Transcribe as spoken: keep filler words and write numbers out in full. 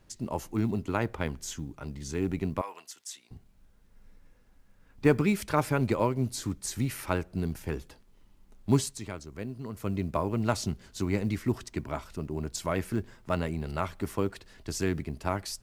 auf Ulm und Leipheim zu, an dieselbigen Bauren zu ziehen. Der Brief traf Herrn Georgen zu Zwiefalten im Feld, mußt sich also wenden und von den Bauren lassen, so er in die Flucht gebracht, und ohne Zweifel, wann er ihnen nachgefolgt, desselbigen Tags